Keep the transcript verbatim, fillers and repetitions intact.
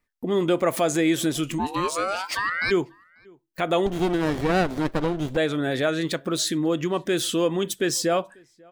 Como não deu pra fazer isso nesses últimos dias, cada um dos homenageados, né, cada um dos dez homenageados, a gente aproximou de uma pessoa muito especial